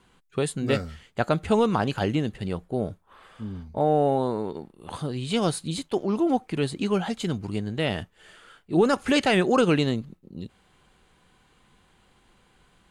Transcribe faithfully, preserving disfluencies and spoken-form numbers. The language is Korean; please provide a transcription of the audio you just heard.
좋아했었는데 네. 약간 평은 많이 갈리는 편이었고 음. 어 이제 와서 이제 또 울고먹기로 해서 이걸 할지는 모르겠는데 워낙 플레이 타임이 오래 걸리는